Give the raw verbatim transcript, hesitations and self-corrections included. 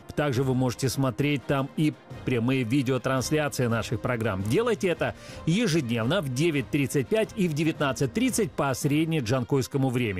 Также вы можете смотреть там и прямые видеотрансляции наших программ. Делайте это ежедневно в девять тридцать пять и в девятнадцать тридцать по среднему джанкойскому времени.